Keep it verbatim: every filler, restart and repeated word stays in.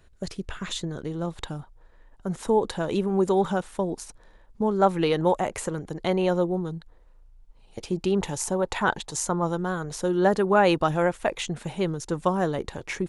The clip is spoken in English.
that he passionately loved her, and thought her, even with all her faults, more lovely and more excellent than any other woman. Yet he deemed her so attached to some other man, so led away by her affection for him as to violate her true